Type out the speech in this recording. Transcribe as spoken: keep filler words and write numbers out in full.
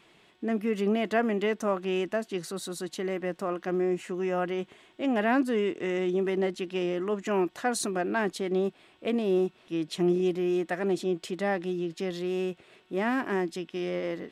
Namkyu ringne Taminde Togi, Tasik Susu Chilebe Tol Kamu Shuguyori, Ingaranzu Yimbe Najiki, Lobjon Tarsumba Nacheni, any Changyiri, Takanishin Titaki Yikjeri, Ya, Jiki